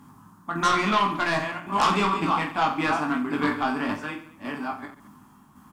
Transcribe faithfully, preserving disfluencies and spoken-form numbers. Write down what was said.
but ನಾವೆಲ್ಲೋ ಒಂದ್ ಕಡೆ ಯಾವುದೇ ಒಂದು ಕೆಟ್ಟ ಅಭ್ಯಾಸನ ಬಿಡಬೇಕಾದ್ರೆ ಹೇಳ್ದ